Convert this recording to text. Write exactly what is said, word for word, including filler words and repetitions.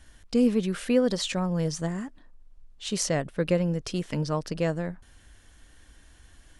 "David, you feel it as strongly as that?" she said, forgetting the tea things altogether.